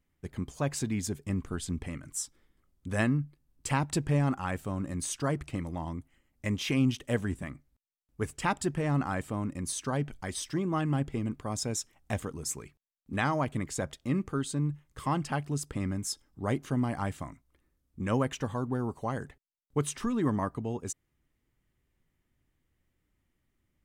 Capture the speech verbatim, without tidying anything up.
the complexities of in-person payments. Then, Tap to Pay on iPhone and Stripe came along and changed everything. With Tap to Pay on iPhone and Stripe, I streamline my payment process effortlessly. Now I can accept in-person, contactless payments right from my iPhone. No extra hardware required. What's truly remarkable is